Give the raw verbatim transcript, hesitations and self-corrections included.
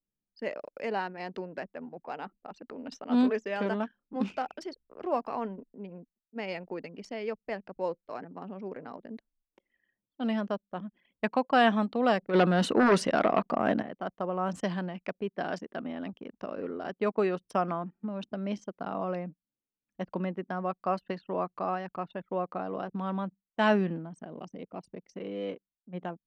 se elää meidän tunteiden mukana. Taas se tunnesana tuli mm, sieltä. Kyllä. Mutta siis ruoka on niin meidän kuitenkin. Se ei ole pelkkä polttoaine, vaan se on suuri nautinto. On ihan totta. Ja koko ajanhan tulee kyllä myös uusia raaka-aineita. Että tavallaan sehän ehkä pitää sitä mielenkiintoa yllä. Että joku just sanoo, muista missä tämä oli, että kun mietitään vaikka kasvisruokaa ja kasvisruokailua, että maailma on täynnä sellaisia kasviksia, mitä